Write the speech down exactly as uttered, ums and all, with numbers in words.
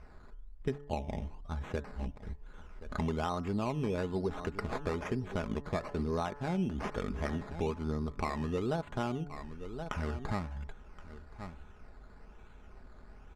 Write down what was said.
It's all, I said promptly, and with Algernon the over-whiskered crustacean firmly clutched in the right hand and Stonehenge supported in the palm of the left hand, I retired.